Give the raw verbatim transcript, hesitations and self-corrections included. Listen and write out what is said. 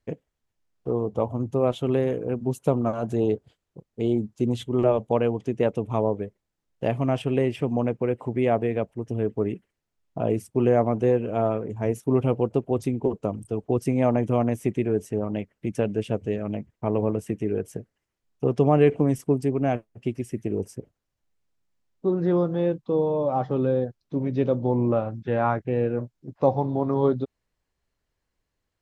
তো তখন তো আসলে বুঝতাম না যে এই জিনিসগুলা পরবর্তীতে এত ভাবাবে। তো এখন আসলে এইসব মনে পড়ে খুবই আবেগ আপ্লুত হয়ে পড়ি। আহ, স্কুলে আমাদের হাই স্কুল ওঠার পর তো কোচিং করতাম, তো কোচিং এ অনেক ধরনের স্মৃতি রয়েছে, অনেক টিচারদের সাথে অনেক ভালো ভালো স্মৃতি রয়েছে। তো তোমার এরকম স্কুল জীবনে আর কি কি স্মৃতি রয়েছে? স্কুল জীবনে তো আসলে তুমি যেটা বললা যে আগের, তখন মনে হয়